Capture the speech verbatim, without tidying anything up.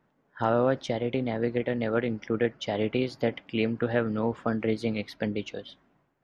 However, Charity Navigator never included charities that claimed to have no fundraising expenditures.